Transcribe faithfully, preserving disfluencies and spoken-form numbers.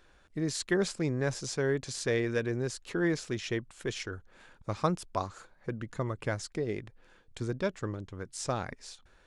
It is scarcely necessary to say that in this curiously shaped fissure the Hansbach had become a cascade, to the detriment of its size.